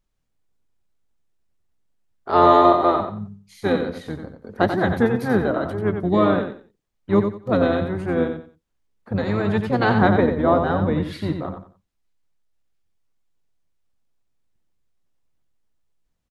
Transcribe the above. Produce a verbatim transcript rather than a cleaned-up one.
啊啊，是的，是的，还是很真挚的，就是不过有可能就是可能因为就天南海北比较难维系吧。